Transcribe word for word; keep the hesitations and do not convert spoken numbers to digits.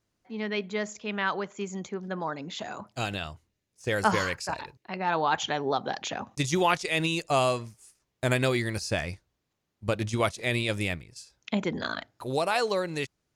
You know, they just came out with season two of The Morning Show. I know. Sarah's oh, very excited. God, I got to watch it. I love that show. Did you watch any of, and I know what you're going to say, but did you watch any of the Emmys? I did not. What I learned this